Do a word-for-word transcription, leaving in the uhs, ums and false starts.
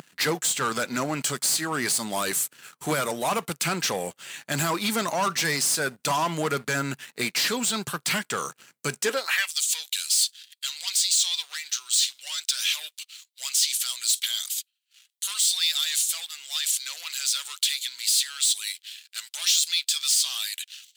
jokester that no one took serious in life who had a lot of potential, and how even R J said Dom would have been a chosen protector, but didn't have the focus, and once he saw the Rangers, he wanted to help once he found his path. Personally, I have felt in life no one has ever taken me seriously and brushes me to the side,